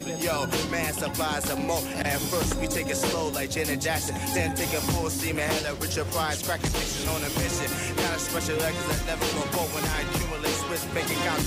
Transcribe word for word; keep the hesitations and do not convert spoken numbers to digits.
Yo, man supplies some more. At first we take it slow like Janet Jackson, then take it full steam ahead of Richard Pryor's cracking fiction on a mission. Kind of special records that never go broke when I accumulate Swiss bank accounts.